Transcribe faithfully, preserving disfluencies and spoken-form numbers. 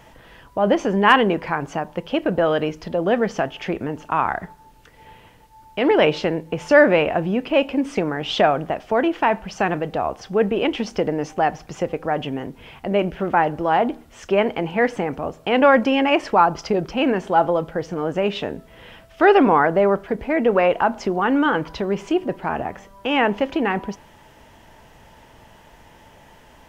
While this is not a new concept, the capabilities to deliver such treatments are. In relation, a survey of U K consumers showed that forty-five percent of adults would be interested in this lab-specific regimen, and they'd provide blood, skin, and hair samples and or D N A swabs to obtain this level of personalization. Furthermore, they were prepared to wait up to one month to receive the products, and fifty-nine percent